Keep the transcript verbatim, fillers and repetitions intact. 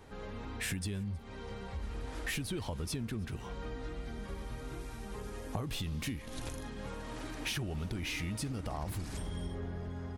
时间是最好的见证者，而品质是我们对时间的答复。